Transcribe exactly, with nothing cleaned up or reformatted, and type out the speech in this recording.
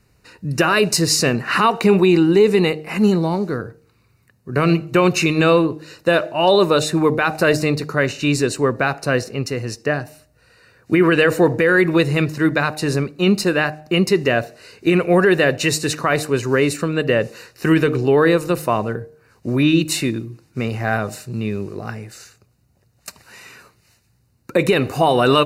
died to sin. How can we live in it any longer? Don't, don't you know that all of us who were baptized into Christ Jesus were baptized into his death? We were therefore buried with him through baptism into that, into death, in order that just as Christ was raised from the dead through the glory of the Father, we too may have new life. Again, Paul, I love